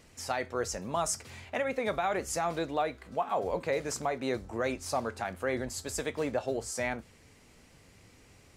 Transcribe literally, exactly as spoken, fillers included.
cypress and musk, and everything about it sounded like, wow, okay, this might be a great summertime fragrance, specifically the whole sand